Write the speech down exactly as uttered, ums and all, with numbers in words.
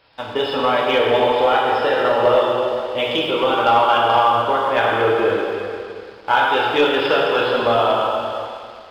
This one right here, wall flat and set it on low and keep it running all night long. It's working out real good. I just filled this up with some uh,